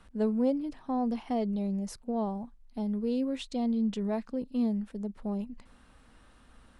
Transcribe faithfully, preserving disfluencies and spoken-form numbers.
The wind had hauled ahead nearing the squall, and we were standing directly in for the point.